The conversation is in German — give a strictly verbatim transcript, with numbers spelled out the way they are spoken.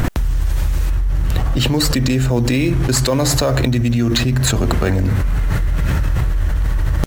Ich muss die D V D bis Donnerstag in die Videothek zurückbringen.